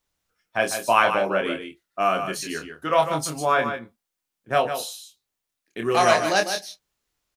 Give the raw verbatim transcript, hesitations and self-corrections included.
has five already uh, this year. Good offensive line. It helps. It really helps. All right, let's